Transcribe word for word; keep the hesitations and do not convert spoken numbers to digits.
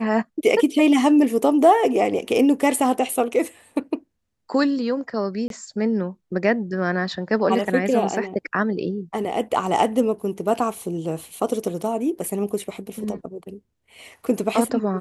انت اكيد شايله هم الفطام ده، يعني كانه كارثه هتحصل كده. كل يوم كوابيس منه بجد، ما انا عشان كده بقول على لك انا عايزه فكره انا نصيحتك اعمل ايه. انا قد على قد ما كنت بتعب في ال- في فتره الرضاعه دي، بس انا ما كنتش بحب الفطام مم. ابدا. كنت اه بحس ان طبعا.